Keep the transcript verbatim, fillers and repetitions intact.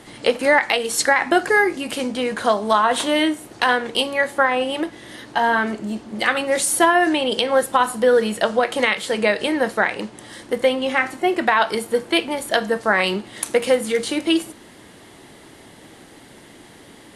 If you're a scrapbooker, you can do collages um, in your frame. Um, you, I mean, there's so many endless possibilities of what can actually go in the frame. The thing you have to think about is the thickness of the frame, because your two-piece